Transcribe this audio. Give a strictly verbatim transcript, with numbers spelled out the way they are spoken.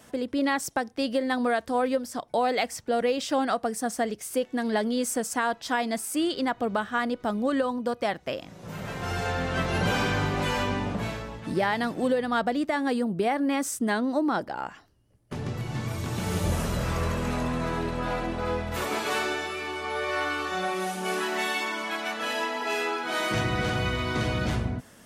Pilipinas pagtigil ng moratorium sa oil exploration o pagsasaliksik ng langis sa South China Sea inaprubahan ni Pangulong Duterte. Yan ang ulo ng mga balita ngayong Biyernes ng umaga.